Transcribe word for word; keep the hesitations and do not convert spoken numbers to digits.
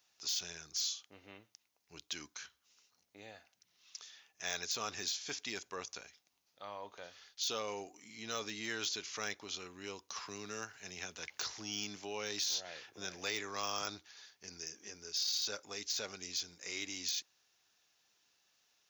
The Sands mm-hmm. with Duke. Yeah. And it's on his fiftieth birthday. Oh, okay. So, you know, the years that Frank was a real crooner and he had that clean voice. Right. And right. then later on in the in the late seventies and eighties,